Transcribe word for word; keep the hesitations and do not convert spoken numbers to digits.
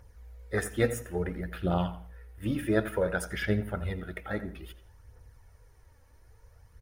Erst jetzt wurde ihr klar, wie wertvoll das Geschenk von Henrik eigentlich ist.